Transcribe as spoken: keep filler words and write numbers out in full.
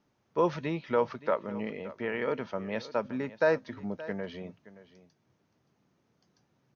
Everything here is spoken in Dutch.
Bovendien geloof ik dat we nu een periode van meer stabiliteit tegemoet kunnen zien.